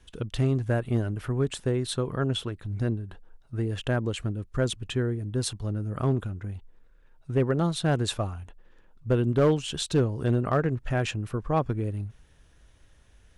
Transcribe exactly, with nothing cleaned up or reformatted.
obtained that end for which they so earnestly contended, the establishment of Presbyterian discipline in their own country. They were not satisfied, but indulged still in an ardent passion for propagating